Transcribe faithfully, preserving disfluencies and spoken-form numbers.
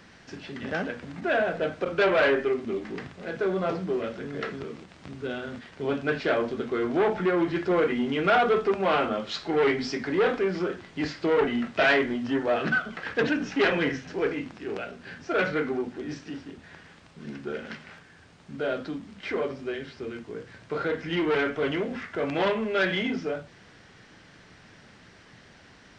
Сочинять. Да? Так, да, так продавая друг другу. Это у нас была такая тоже. Да. Вот начало-то такое, вопли аудитории, не надо тумана, вскроем секрет из истории тайны дивана. Это тема истории дивана. Сразу же глупые стихи. Да. Да, тут черт знает что такое. Похотливая Понюшка, Монна Лиза.